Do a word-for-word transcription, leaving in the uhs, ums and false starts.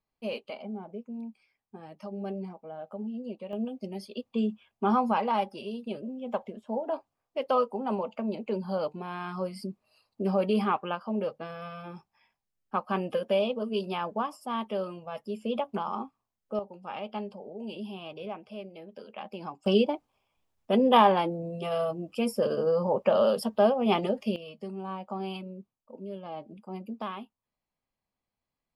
Hệ trẻ mà biết, à, thông minh hoặc là cống hiến nhiều cho đất nước thì nó sẽ ít đi, mà hông phải là chỉ những dân tộc thiểu số đâu. Thế tôi cũng là một trong những trường hợp mà hồi s hồi đi học là không được, à, học hành tử tế bởi vì nhà quá xa trường và chi phí đắt đỏ. Cô cũng phải tranh thủ nghỉ hè để làm thêm để tự trả tiền học phí đấy. Tính ra là nhờ cái sự hỗ trợ sắp tới của nhà nước thì tương lai con em cũng như là con em chúng ta ấy